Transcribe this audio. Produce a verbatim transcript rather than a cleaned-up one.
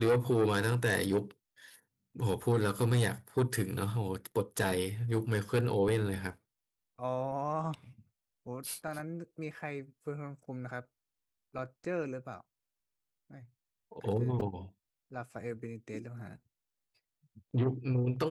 ลิเวอร์พูลมาตั้งแต่ยุคโอ้โหพูดแล้วก็ไม่อยากพูดถึงเนาะโอ้โหปวดใจยุคไมเคิลโอเว่นเลยครับอ๋อโอ้ตอนนั้นมีใครเป็นคนคุมนะครับโรเจอร์หรือเปล่าไม่โอก็คือ้ลาฟาเอลเบนิเตสหรือเปล่าฮะยุคนู้นต้อง